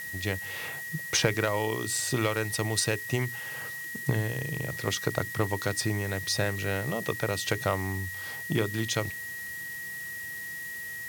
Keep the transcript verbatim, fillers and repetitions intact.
gdzie przegrał z Lorenzo Musettim. Ja troszkę tak prowokacyjnie napisałem, że no to teraz czekam i odliczam